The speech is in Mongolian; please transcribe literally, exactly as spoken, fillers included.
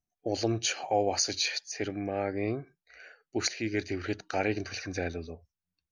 Уламж ов асаж Цэрмаагийн бүрслэхийгээр тэврэхэд гарыг нь түлхэн зайлуулав.